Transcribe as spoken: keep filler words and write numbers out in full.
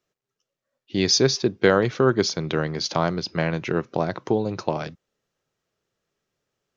He assisted Barry Ferguson during his time as manager of Blackpool and Clyde.